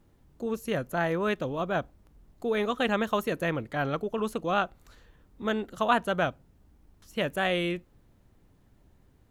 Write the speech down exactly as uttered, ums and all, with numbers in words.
กูเสียใจเว้ยแต่ว่าแบบกูเองก็เคยทำให้เขาเสียใจเหมือนกันแล้วกูก็รู้สึกว่ามันเขาอาจจะแบบเสียใจ